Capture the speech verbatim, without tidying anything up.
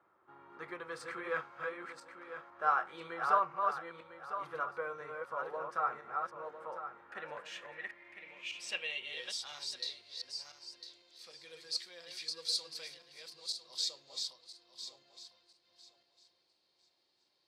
the good of his career, that he moves on. He's been at Burnley for a long time, for pretty much seven, eight years. And for the good of his career, if you love something, or someone,